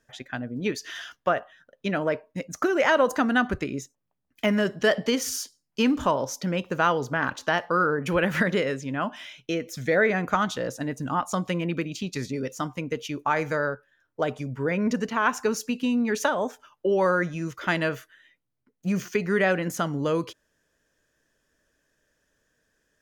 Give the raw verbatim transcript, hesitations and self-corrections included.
actually kind of in use. But, you know, like it's clearly adults coming up with these. And the, the this impulse to make the vowels match, that urge, whatever it is, you know, it's very unconscious and it's not something anybody teaches you. It's something that you either like you bring to the task of speaking yourself, or you've kind of, you've figured out in some low key